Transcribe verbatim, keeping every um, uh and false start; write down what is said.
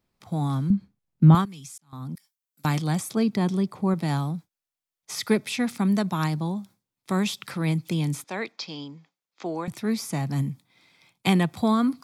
poem, Mommy Song, by Leslie Dudley Corbell. Scripture from the Bible, First Corinthians thirteen, four through seven, and a poem